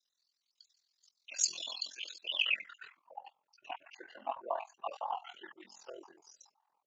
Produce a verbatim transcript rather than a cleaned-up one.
Temperatures are not less than one hundred degrees Celsius.